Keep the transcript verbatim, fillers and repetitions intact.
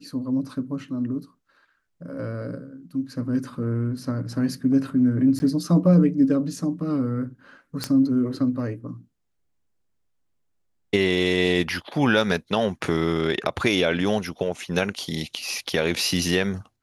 qui sont vraiment très proches l'un de l'autre. Euh, donc ça va être, euh, ça, ça risque d'être une, une saison sympa avec des derbys sympas euh, au sein de, au sein de Paris, quoi. Et du coup, là, maintenant, on peut. Après, il y a Lyon, du coup, en finale, qui, qui, qui arrive sixième.